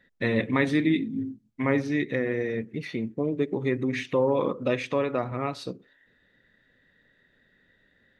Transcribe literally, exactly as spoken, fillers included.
É, mas ele, mas é, enfim, com o decorrer do histó da história da raça,